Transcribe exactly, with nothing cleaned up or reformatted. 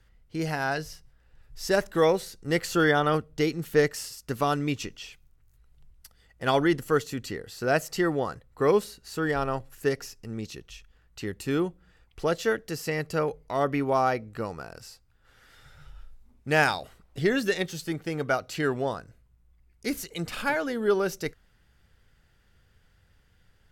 he has Seth Gross, Nick Suriano, Dayton Fix, Devon Micic. And I'll read the first two tiers. So that's tier one. Gross, Suriano, Fix, and Micic. Tier two, Pletcher, DeSanto, R B Y, Gomez. Now, here's the interesting thing about tier one. It's entirely realistic.